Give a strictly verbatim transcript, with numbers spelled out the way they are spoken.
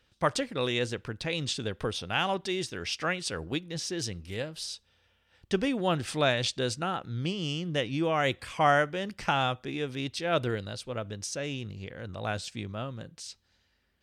particularly as it pertains to their personalities, their strengths, their weaknesses, and gifts. To be one flesh does not mean that you are a carbon copy of each other, and that's what I've been saying here in the last few moments.